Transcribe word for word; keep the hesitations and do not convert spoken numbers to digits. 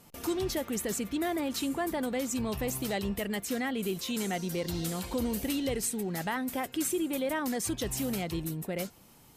Comincia questa settimana il cinquantanovesimo Festival Internazionale del Cinema di Berlino, con un thriller su una banca che si rivelerà un'associazione a delinquere.